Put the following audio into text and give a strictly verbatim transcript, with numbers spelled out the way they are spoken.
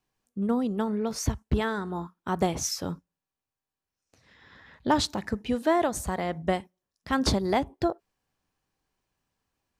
Noi non lo sappiamo adesso. L'hashtag più vero sarebbe cancelletto